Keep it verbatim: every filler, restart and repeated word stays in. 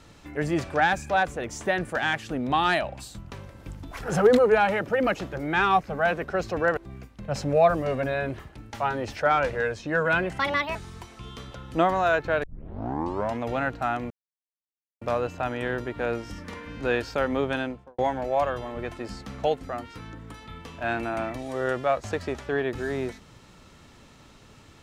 There's these grass slats that extend for actually miles. So we moved out here pretty much at the mouth, right at the Crystal River. Got some water moving in, finding these trout out here. It's year round. You find them out here? Normally I try to on the winter time about this time of year because they start moving in for warmer water when we get these cold fronts. And uh, we're about sixty-three degrees.